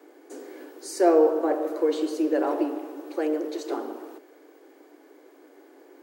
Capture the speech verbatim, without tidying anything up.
So, but of course you see that I'll be playing them just on